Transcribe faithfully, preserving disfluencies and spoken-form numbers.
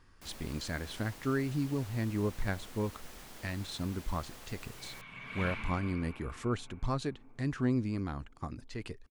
This being satisfactory, he will hand you a passbook and some deposit tickets, whereupon you make your first deposit, entering the amount on the ticket.